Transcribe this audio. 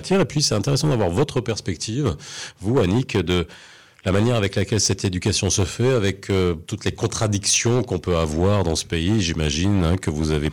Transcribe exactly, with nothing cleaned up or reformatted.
Et puis c'est intéressant d'avoir votre perspective, vous Annick, de la manière avec laquelle cette éducation se fait, avec euh, toutes les contradictions qu'on peut avoir dans ce pays. J'imagine hein, que vous avez